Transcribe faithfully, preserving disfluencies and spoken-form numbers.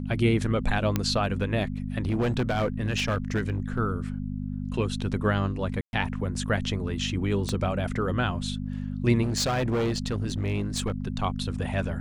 I gave him a pat on the side of the neck, and he went about in a sharp-driven curve, close to the ground like a cat when scratchingly she wheels about after a mouse, leaning sideways till his mane swept the tops of the heather.